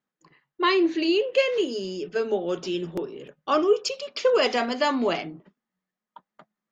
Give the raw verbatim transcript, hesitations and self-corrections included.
Mae'n flin gen i fy mod i'n hwyr, ond wyt ti 'di clywed am y ddamwen?